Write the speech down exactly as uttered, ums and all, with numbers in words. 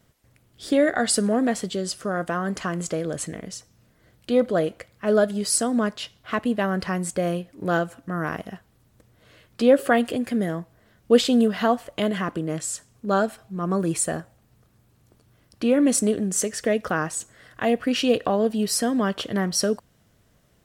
Here are some more messages for our Valentine's Day listeners. Dear Blake, I love you so much. Happy Valentine's Day. Love, Mariah. Dear Frank and Camille, wishing you health and happiness. Love, Mama Lisa. Dear Miss Newton's sixth grade class, I appreciate all of you so much and I'm so